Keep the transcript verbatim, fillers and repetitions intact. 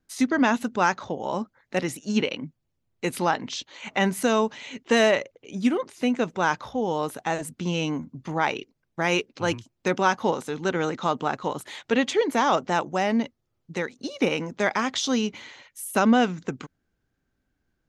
supermassive black hole that is eating its lunch. And so the you don't think of black holes as being bright, right? Mm-hmm. Like they're black holes. They're literally called black holes. But it turns out that when they're eating, they're actually some of the